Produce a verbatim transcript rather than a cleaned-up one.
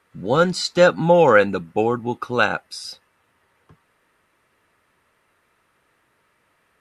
One step more and the board will collapse.